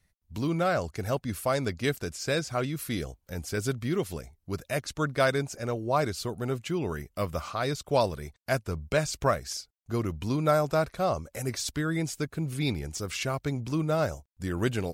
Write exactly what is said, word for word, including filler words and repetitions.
Blue Nile can help you find the gift that says how you feel and says it beautifully, with expert guidance and a wide assortment of jewelry of the highest quality at the best price. Go to Blue Nile dot com and experience the convenience of shopping Blue Nile, the original